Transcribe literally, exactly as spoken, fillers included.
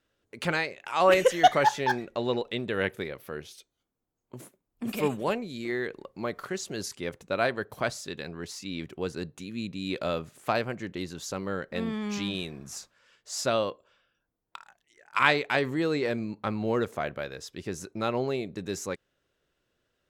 Can I? I'll answer your question a little indirectly at first. Okay. For one year, my Christmas gift that I requested and received was a D V D of five hundred Days of Summer and mm. Jeans. So I I really am I'm mortified by this because not only did this like